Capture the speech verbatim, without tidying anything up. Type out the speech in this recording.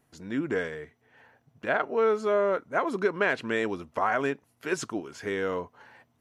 New Day. That was uh that was a good match, man. It was violent, physical as hell.